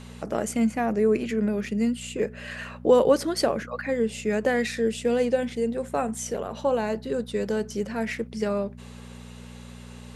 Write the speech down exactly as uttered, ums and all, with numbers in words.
到线下的，因为我一直没有时间去。我我从小时候开始学，但是学了一段时间就放弃了。后来就又觉得吉他是比较